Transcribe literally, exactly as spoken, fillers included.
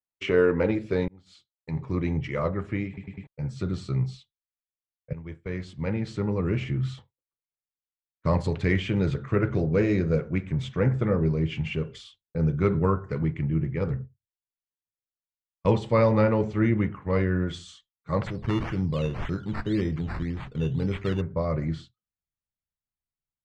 share many things, including geography and citizens, and we face many similar issues. Consultation is a critical way that we can strengthen our relationships and the good work that we can do together. House File nine oh three requires consultation by certain state agencies and administrative bodies